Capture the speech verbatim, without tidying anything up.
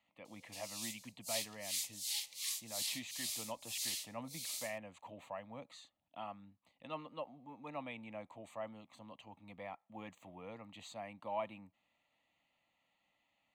that we could have a really good debate around, because, you know, to script or not to script. And I'm a big fan of core frameworks. Um, and I'm not, when I mean, you know, core frameworks, I'm not talking about word for word. I'm just saying guiding